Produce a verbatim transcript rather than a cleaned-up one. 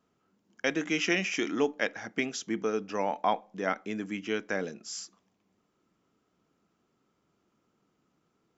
education should look at helping people draw out their individual talents